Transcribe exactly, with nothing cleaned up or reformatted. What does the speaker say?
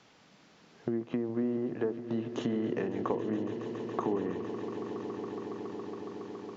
Wee Kim Wee, Leslie Kee and Godwin Koay